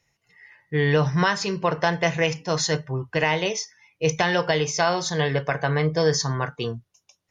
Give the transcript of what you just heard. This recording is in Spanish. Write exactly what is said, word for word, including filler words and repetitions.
Los más importantes restos sepulcrales están localizados en el departamento de San Martín.